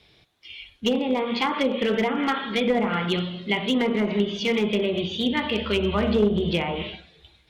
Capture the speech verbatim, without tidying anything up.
Viene lanciato il programma Vedo Radio, la prima trasmissione televisiva che coinvolge i D J.